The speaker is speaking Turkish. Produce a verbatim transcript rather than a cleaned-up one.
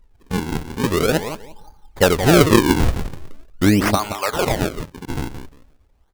ve insanları